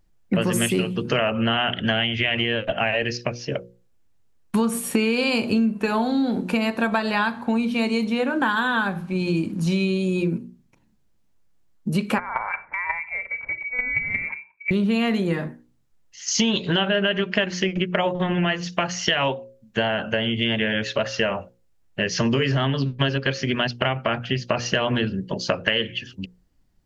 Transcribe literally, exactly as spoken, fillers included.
E fazer mestrado, você, doutorado na, na engenharia aeroespacial. você então quer trabalhar com engenharia de aeronave, de, de carro, de engenharia. Sim, na verdade eu quero seguir para o ramo mais espacial da, da engenharia aeroespacial. É, são dois ramos, mas eu quero seguir mais para a parte espacial mesmo, então satélite,